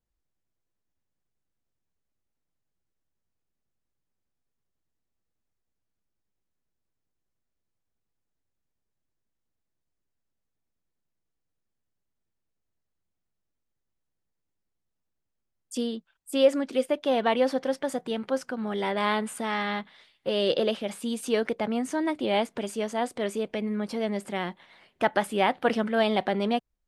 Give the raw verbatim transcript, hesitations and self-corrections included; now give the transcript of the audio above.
Sí, sí, es muy triste que varios otros pasatiempos como la danza, eh, el ejercicio, que también son actividades preciosas, pero sí dependen mucho de nuestra capacidad. Por ejemplo, en la pandemia